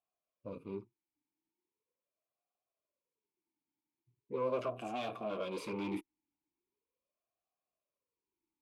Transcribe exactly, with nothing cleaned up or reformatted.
Hı hı. Yo, o da çok düzgün yapıyorlar bence senin dediğin.